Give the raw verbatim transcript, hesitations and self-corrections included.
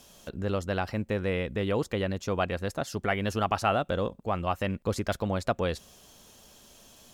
de los de la gente de, de Yoast, que ya han hecho varias de estas. Su plugin es una pasada, pero cuando hacen cositas como esta, pues